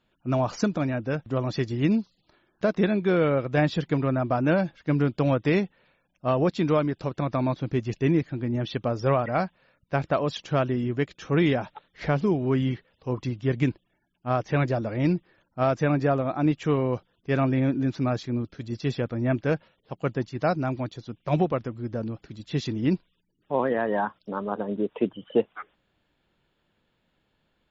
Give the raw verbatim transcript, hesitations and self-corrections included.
nang sim tang nya de zhuang xie jin da tiren ge dan shir kim zhuan ba ne kim zhuan tong de a wo chin zhuan mi top tang tang mang sun pe ji de ni khang ge nyam shi ba zwa ra da ta Australia Victoria shalu wo yi top di gergin a chang ja la in a chang ja la ani chu terang lin lin suna shi nu tu ji che sha tang nyam de lokor de ji da nam gong che su dang bo ba de ge da nu tu ji che shi ni oh ya ya nam ma dang ji tu ji che